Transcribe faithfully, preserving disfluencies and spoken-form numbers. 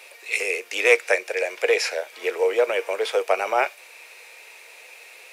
eh, directa entre la empresa y el gobierno y el Congreso de Panamá